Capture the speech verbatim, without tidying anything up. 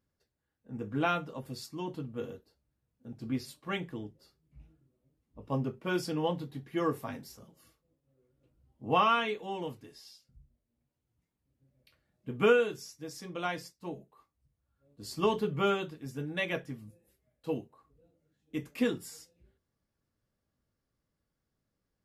and the blood of a slaughtered bird, and to be sprinkled upon the person who wanted to purify himself. Why all of this? The birds, they symbolize talk. The slaughtered bird is the negative talk. It kills.